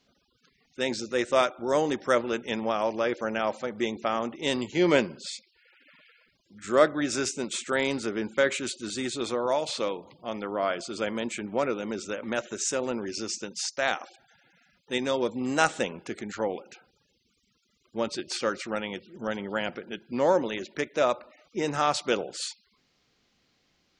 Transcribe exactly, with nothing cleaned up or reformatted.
Things that they thought were only prevalent in wildlife are now being found in humans. Drug-resistant strains of infectious diseases are also on the rise. As I mentioned, one of them is that methicillin-resistant staph. They know of nothing to control it once it starts running, running rampant. It normally is picked up in hospitals.